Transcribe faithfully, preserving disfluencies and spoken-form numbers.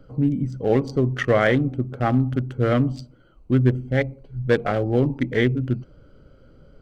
me is also trying to come to terms with the fact that I won't be able to